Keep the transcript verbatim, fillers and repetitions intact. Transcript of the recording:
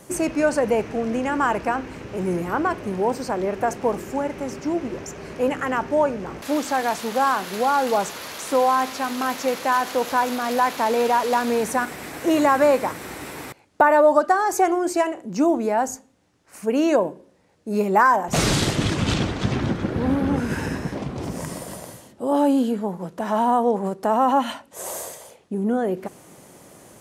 Municipios de Cundinamarca, el IDEAMA activó sus alertas por fuertes lluvias. En Anapoima, Fusagasugá, Guaduas, Soacha, Machetá, Tocaima, La Calera, La Mesa y La Vega. Para Bogotá se anuncian lluvias, frío y heladas. Uf. Ay, Bogotá, Bogotá. Y uno de cada